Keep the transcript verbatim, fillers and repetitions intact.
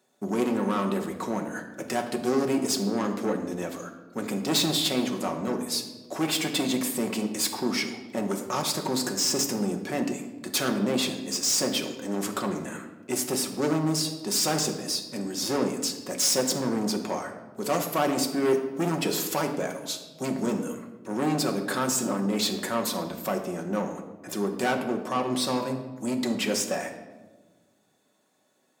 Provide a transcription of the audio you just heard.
Waiting around every corner, adaptability is more important than ever. When conditions change without notice, quick strategic thinking is crucial, and with obstacles consistently impending, determination is essential in overcoming them. It's this willingness, decisiveness, and resilience that sets Marines apart. With our fighting spirit, we don't just fight battles, we win them. Marines are the constant our nation counts on to fight the unknown, and through adaptable problem solving, we do just that.